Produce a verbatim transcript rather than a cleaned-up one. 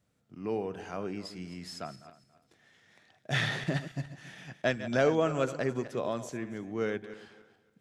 Lord, how is he his son? And no one was able to answer him a word.